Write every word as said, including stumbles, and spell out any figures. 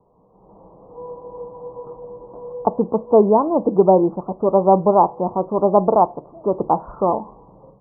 А ты постоянно это говоришь, я хочу разобраться, я хочу разобраться, что ты пошел.